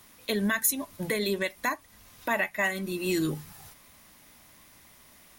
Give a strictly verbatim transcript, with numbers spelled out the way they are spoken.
el máximo de libertad para cada individuo.